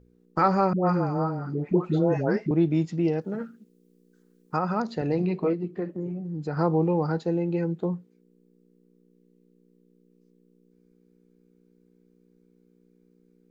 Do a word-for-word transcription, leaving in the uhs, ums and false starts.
हाँ हाँ हाँ हाँ हाँ, बिल्कुल फ्री है भाई, पूरी बीच भी है अपना। हाँ हाँ चलेंगे, कोई दिक्कत नहीं है, जहाँ बोलो वहाँ चलेंगे हम तो।